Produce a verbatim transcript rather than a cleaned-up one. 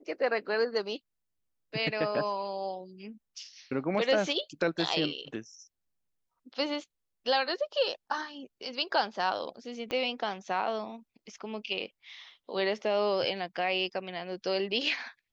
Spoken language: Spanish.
que te recuerdes de mí, pero, Pero ¿cómo pero estás? sí, ¿Qué tal te ay, sientes? pues es, la verdad es que, ay, es bien cansado, se siente bien cansado, es como que hubiera estado en la calle caminando todo el día